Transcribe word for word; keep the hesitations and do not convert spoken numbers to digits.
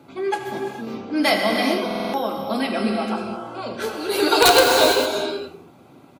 핸드폰. 근데 너네 핸드폰 너네 명의 맞아? 응. 우리 명의